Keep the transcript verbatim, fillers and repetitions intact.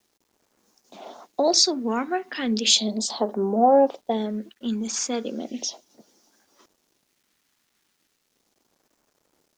Also warmer conditions have more of them in the sediment.